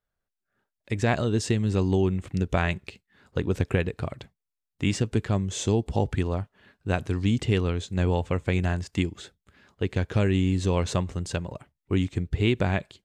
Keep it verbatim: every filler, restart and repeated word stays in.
Exactly the same as a loan from the bank, like with a credit card. These have become so popular that the retailers now offer finance deals, like a Currys or something similar, where you can pay back